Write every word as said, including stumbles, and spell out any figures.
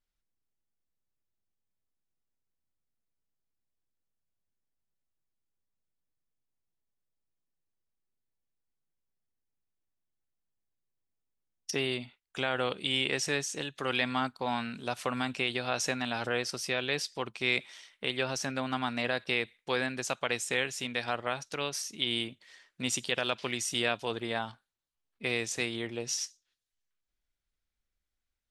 Sí, claro, y ese es el problema con la forma en que ellos hacen en las redes sociales, porque ellos hacen de una manera que pueden desaparecer sin dejar rastros y ni siquiera la policía podría eh, seguirles.